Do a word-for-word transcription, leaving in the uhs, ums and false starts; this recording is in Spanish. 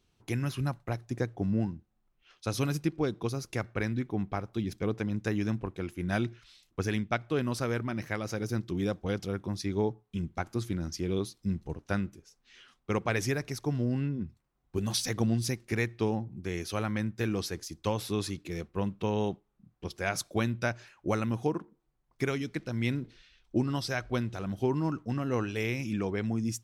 que no es una práctica común. O sea, son ese tipo de cosas que aprendo y comparto y espero también te ayuden porque al final, pues el impacto de no saber manejar las áreas en tu vida puede traer consigo impactos financieros importantes. Pero pareciera que es como un, pues no sé, como un secreto de solamente los exitosos y que de pronto pues te das cuenta, o a lo mejor creo yo que también uno no se da cuenta, a lo mejor uno, uno lo lee y lo ve muy distinto.